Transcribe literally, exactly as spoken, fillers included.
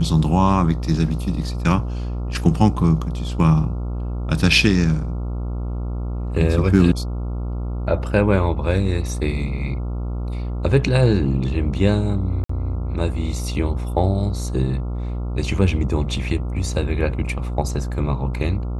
endroits, avec tes habitudes, et cetera. Je comprends que, que tu sois attaché euh, un euh, ouais, peu. Après, ouais, en vrai, c'est... En fait, là, j'aime bien ma vie ici en France. Et, et tu vois, je m'identifiais plus avec la culture française que marocaine.